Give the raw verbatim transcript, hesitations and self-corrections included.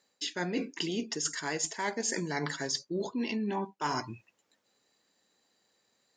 Ich war Mitglied des Kreistages im Landkreis Buchen in Nordbaden.